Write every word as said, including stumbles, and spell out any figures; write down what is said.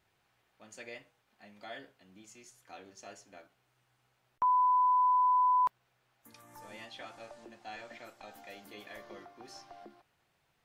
Once again, I'm Carl and this is Carl Gonzalez Vlog. So ayan, shoutout muna tayo. Shoutout kay J R Corpus.